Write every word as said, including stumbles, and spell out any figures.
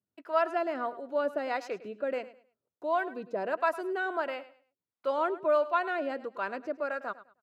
एक वर जालें हांव उबो आसां ह्या शेटीकडेन, कोण विचारपासून ना मरे. तोंड पळोवपा ना ह्या दुकानाचें परत हांव.